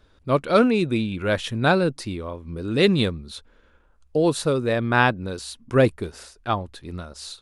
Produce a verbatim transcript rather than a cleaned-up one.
not only the rationality of millenniums, also their madness breaketh out in us.